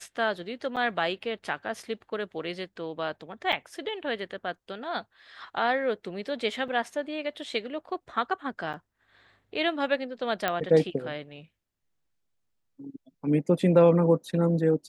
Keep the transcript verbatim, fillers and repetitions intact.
রাস্তা, যদি তোমার বাইকের চাকা স্লিপ করে পড়ে যেত বা তোমার তো অ্যাক্সিডেন্ট হয়ে যেতে পারতো না। আর তুমি তো যেসব রাস্তা দিয়ে গেছো সেগুলো খুব ফাঁকা ফাঁকা, এরম ভাবে কিন্তু তোমার যাওয়াটা এটাই ঠিক তো। হয়নি। আমি তো চিন্তা ভাবনা করছিলাম যে হচ্ছে